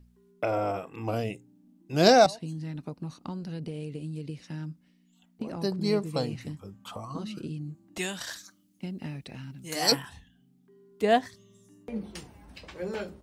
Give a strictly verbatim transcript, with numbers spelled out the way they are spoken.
Uh, maar... Nee. Misschien zijn er ook nog andere delen in je lichaam die ook mee bewegen als je in en uitademt. Ja. Dag.